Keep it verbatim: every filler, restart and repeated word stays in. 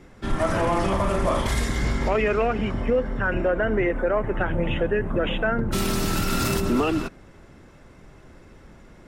آیا راهی جز تن دادن به اعتراف تحمیل شده داشتن؟ من